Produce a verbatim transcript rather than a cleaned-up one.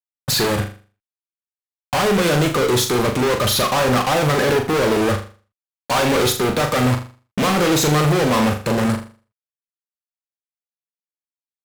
Aimo ja Niko istuivat luokassa aina aivan eri puolilla. Aimo istui takana, mahdollisimman huomaamattomana.